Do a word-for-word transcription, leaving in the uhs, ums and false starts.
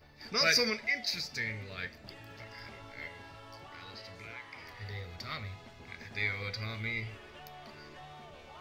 Not but, someone interesting like, I don't know, Aleister Black. Hideo Itami. Hideo Itami.